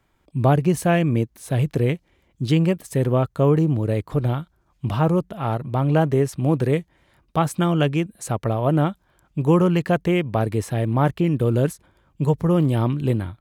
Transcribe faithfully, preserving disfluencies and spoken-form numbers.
ᱵᱟᱨᱜᱮᱥᱟᱭ ᱢᱤᱛ ᱥᱟᱹᱦᱤᱛᱨᱮ ᱡᱮᱜᱮᱫ ᱥᱮᱨᱣᱟ ᱠᱟᱹᱣᱰᱤ ᱢᱩᱨᱟᱹᱭ ᱠᱷᱚᱱᱟᱜ ᱵᱷᱟᱨᱚᱛ ᱟᱨ ᱵᱟᱝᱞᱟᱫᱮᱥ ᱢᱩᱫᱽᱨᱮ ᱯᱟᱥᱱᱟᱣ ᱞᱟᱹᱜᱤᱫ ᱥᱟᱯᱲᱟᱣ ᱟᱱᱟᱜ ᱜᱚᱲᱚ ᱞᱮᱠᱟᱛᱮ ᱵᱟᱨᱜᱮᱥᱟᱭ ᱢᱟᱨᱠᱤᱱ ᱰᱚᱞᱟᱨᱥ ᱜᱚᱯᱚᱲᱚ ᱧᱟᱢ ᱞᱮᱱᱟ ᱾